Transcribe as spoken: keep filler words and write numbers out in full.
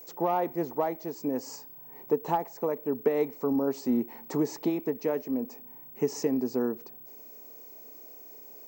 described his righteousness, the tax collector begged for mercy to escape the judgment his sin deserved.